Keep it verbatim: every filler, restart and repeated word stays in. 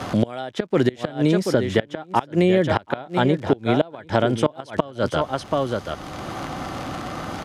मळाच्या प्रदेशांनी सध्याच्या आग्नेय ढाका आणि कोमिला वाठारांचो आस्पाव जाता आस्पाव जाता